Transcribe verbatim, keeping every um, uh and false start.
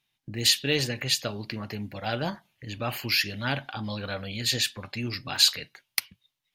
Després d'aquesta última temporada es va fusionar amb el Granollers Esportius Bàsquet.